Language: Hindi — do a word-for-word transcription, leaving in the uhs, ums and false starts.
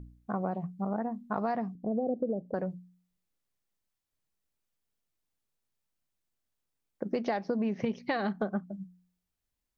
आवारा आवारा आवारा आवारा पे लॉक करो। तो फिर चार सौ बीस है क्या?